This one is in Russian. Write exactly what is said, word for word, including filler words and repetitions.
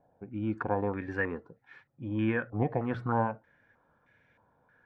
и королева Елизавета. И мне, конечно,